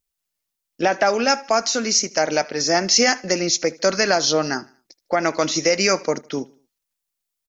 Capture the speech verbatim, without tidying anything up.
La taula pot sol·licitar la presència de l'inspector de la zona, quan ho consideri oportú.